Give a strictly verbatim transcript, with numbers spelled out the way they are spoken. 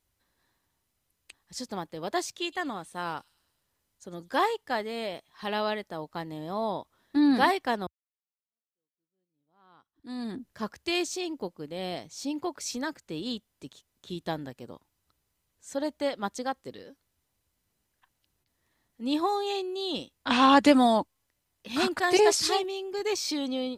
ちょっと待って、私聞いたのはさ、その外貨で払われたお金を、うん、外貨のうん、確定申告で申告しなくていいって聞いたんだけど、それって間違ってる？日本円にあーでも変換したタイミングで収入